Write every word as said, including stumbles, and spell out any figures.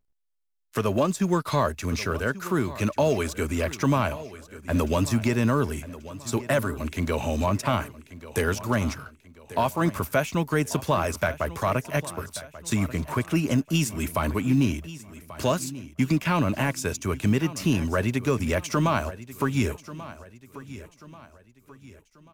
For the ones who work hard to ensure their crew can always go the extra mile, and the ones who get in early so everyone can go home on time, there's Grainger, offering professional-grade supplies backed by product experts so you can quickly and easily find what you need. Plus, you can count on access to a committed team ready to go the extra mile for you.